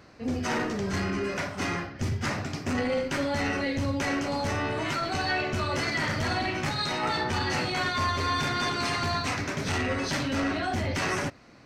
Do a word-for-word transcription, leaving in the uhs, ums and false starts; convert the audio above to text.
ไม่มีใครรู้เลยค่ะไม่เคยไปมองมองเลยมองไม่ได้เลยมองว่าไปยาชิวชิวเยอะเลย